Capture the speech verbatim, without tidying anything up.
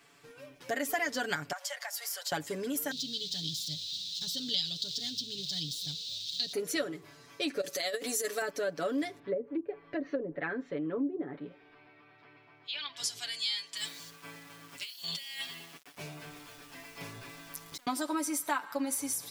Per restare aggiornata, cerca sui social femministe antimilitariste. Assemblea Lotto tre antimilitarista. Attenzione! Il corteo è riservato a donne, lesbiche, persone trans e non binarie. Io non posso fare niente. Vedete? Non so come si sta, come si